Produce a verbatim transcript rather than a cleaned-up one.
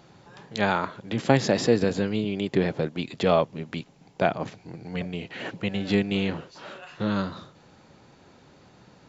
Yeah, define success doesn't mean you need to have a big job, a big type of mana~ manager name. Ah,